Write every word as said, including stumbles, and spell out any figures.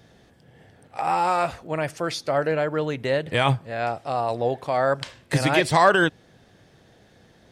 Uh, when I first started, I really did. Yeah? Yeah, uh, low carb. Because it I, gets harder.